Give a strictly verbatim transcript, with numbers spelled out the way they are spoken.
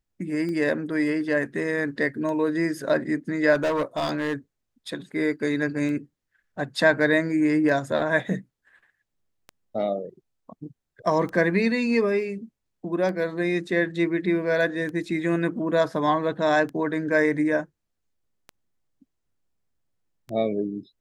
यही है, हम तो यही चाहते हैं टेक्नोलॉजी आज इतनी ज्यादा आगे चल के कहीं ना कहीं अच्छा करेंगे, यही आशा है। हाँ भाई। और कर भी रही है भाई, पूरा कर रही है। चैट जीपीटी वगैरह जैसी चीजों ने पूरा संभाल रखा है कोडिंग का एरिया। हाँ भाई,